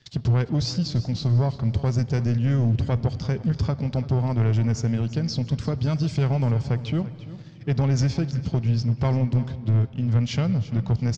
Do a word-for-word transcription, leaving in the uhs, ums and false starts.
qui pourraient aussi se concevoir comme trois états des lieux ou trois portraits ultra contemporains de la jeunesse américaine, sont toutefois bien différents dans leur facture et dans les effets qu'ils produisent. Nous parlons donc de Invention, de Courtney